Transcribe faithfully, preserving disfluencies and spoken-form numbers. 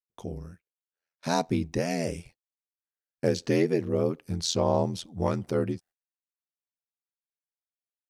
chord. Happy day! As David wrote in Psalms one thirty-three,